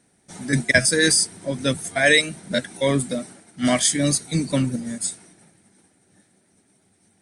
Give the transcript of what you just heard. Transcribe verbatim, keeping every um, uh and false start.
The gases of the firing that caused the Martians inconvenience.